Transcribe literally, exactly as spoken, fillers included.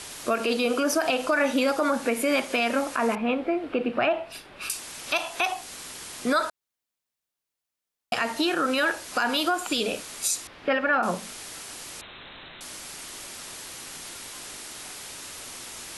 Porque yo incluso he corregido como especie de perro a la gente, que tipo, eh, eh, eh, no. Aquí, reunión, amigos, cine. Dale para abajo.